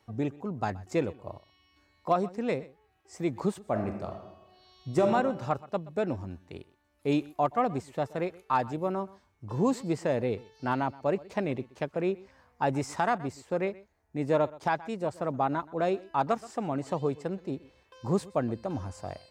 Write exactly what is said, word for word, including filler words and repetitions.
बिल्कुल बाज्य लोक कहिथिले श्री घोष पंडित जमारू धर्तव्य नुहंती। एई अटल विश्वास रे आजीवन घूस विषय रे नाना परीक्षा निरीक्षा करी आज सारा विश्व रे निजर ख्याति जसर बाना उड़ाई आदर्श मनीष होइचंती घोष पंडित महाशय।